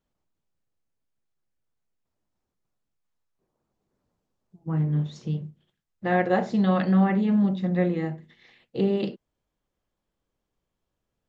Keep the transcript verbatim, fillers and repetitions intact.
Bueno, sí. La verdad, sí, no, no varía mucho en realidad. Eh,